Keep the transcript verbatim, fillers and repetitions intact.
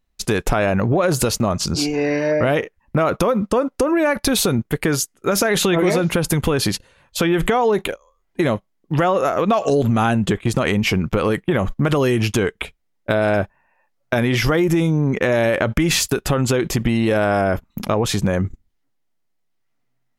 to tie-in. What is this nonsense? Yeah. Right? No, don't don't don't react too soon, because this actually okay. goes interesting places. So you've got, like, you know, rel- not old man Duke, he's not ancient, but, like, you know, middle-aged Duke. Uh, and he's riding uh, a beast that turns out to be, uh, oh, what's his name?